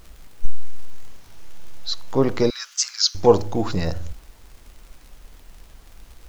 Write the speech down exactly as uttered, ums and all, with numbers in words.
сколько лет телеспорт кухня